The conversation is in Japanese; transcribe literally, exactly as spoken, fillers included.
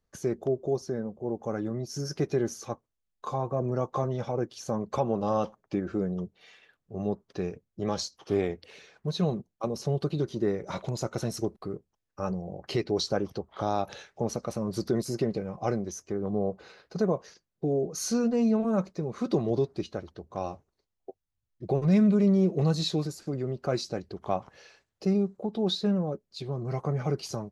生、高校生の頃から読み続けてる作家が村上春樹さんかもなっていうふうに思っていまして、もちろん、あの、その時々で、あ、この作家さんにすごく、あの、傾倒したりとか、この作家さんをずっと読み続けるみたいなのがあるんですけれども、例えば、こう、数年読まなくてもふと戻ってきたりとか、ごねんぶりに同じ小説を読み返したりとか、っていうことをしてるのは、自分は村上春樹さん